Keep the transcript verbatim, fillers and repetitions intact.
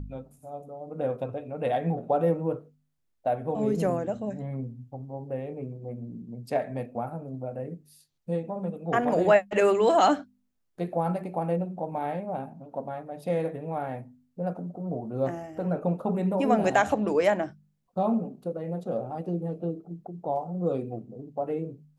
nó nó nó, nó đều thật đấy, nó để anh ngủ qua đêm luôn. Tại vì hôm ấy Ôi trời đất mình ơi. ừ, hôm hôm đấy mình mình mình chạy mệt quá, mình vào đấy thế quá mình cũng ngủ Anh qua ngủ đêm. ngoài đường luôn hả? Cái quán đấy cái quán đấy nó có mái mà nó có mái mái che ra phía ngoài, tức là cũng cũng ngủ được, tức À, là không không đến nhưng nỗi mà người ta là không đuổi anh à? không, chỗ đấy nó chở hai mươi tư trên hai mươi tư, cũng, cũng có người ngủ đấy qua đêm.